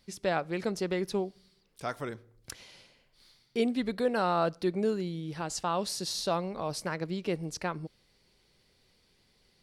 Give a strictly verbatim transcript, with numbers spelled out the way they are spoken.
Risberg, velkommen til jer begge to. Tak for det. Inden vi begynder at dykke ned i Haras Farves sæson og snakker weekendens kamp